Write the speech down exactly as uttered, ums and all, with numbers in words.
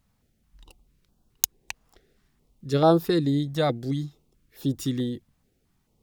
Jagam feli, jabui, fitili.